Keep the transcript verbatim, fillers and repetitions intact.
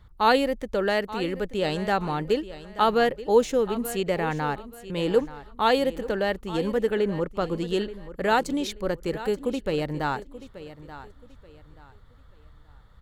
ஆயிரத்து தொள்ளாயிரத்து எழுபத்தி ஐந்தாம் ஆண்டில் அவர் ஓஷோவின் சீடரானார், மேலும் ஆயிரத்து தொள்ளாயிரத்து எண்பதுகளின் முற்பகுதியில் ராஜ்னீஷ்புரத்திற்கு குடிபெயர்ந்தார்.